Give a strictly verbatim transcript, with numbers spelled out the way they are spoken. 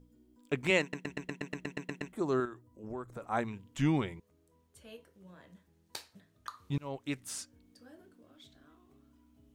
again, in, in, in, in, in, in particular work that I'm doing. Take one. You know, it's... Do I look washed out?